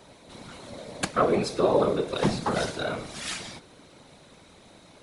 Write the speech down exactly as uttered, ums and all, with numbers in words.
Probably gonna spill all over the place, but um,